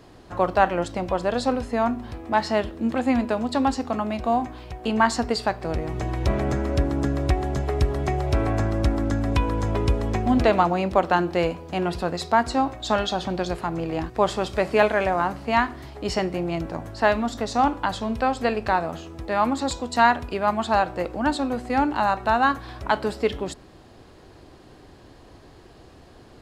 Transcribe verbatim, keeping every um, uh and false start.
Cortar los tiempos de resolución va a ser un procedimiento mucho más económico y más satisfactorio. Un tema muy importante en nuestro despacho son los asuntos de familia, por su especial relevancia y sentimiento. Sabemos que son asuntos delicados. Te vamos a escuchar y vamos a darte una solución adaptada a tus circunstancias.